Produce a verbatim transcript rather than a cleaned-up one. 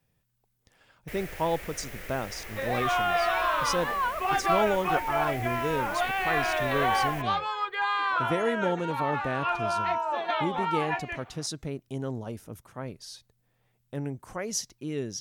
I think Paul puts it the best in Galatians. He said, "It's no longer I who lives, but Christ who lives in me." The very moment of our baptism, we began to participate in a life of Christ. And when Christ is